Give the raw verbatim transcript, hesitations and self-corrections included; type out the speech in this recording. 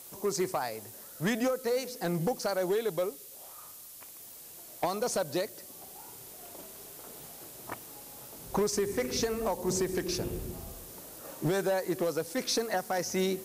crucified. Videotapes and books are available on the subject. Crucifixion or crucifixion. Whether it was a fiction, F I C